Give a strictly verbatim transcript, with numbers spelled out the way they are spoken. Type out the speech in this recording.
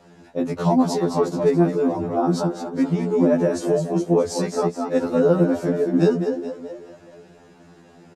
at det kommer til at koste penge at drive ambulancer, men lige nu er deres fokus på at sikre, at redderne vil følge med.